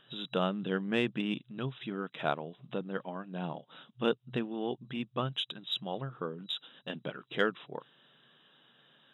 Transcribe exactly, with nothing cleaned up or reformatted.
is done, there may be no fewer cattle than there are now, but they will be bunched in smaller herds and better cared for.